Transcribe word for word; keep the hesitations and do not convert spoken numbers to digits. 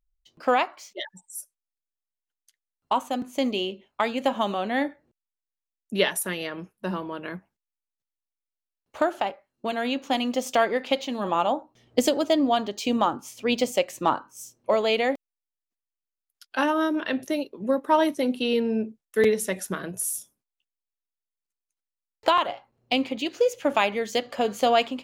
correct? Yes. Awesome. Cindy, are you the homeowner? Yes, I am the homeowner. Perfect. When are you planning to start your kitchen remodel? Is it within one to two months, three to six months, or later? Um, I'm think we're probably thinking three to six months. Got it. And could you please provide your zip code so I can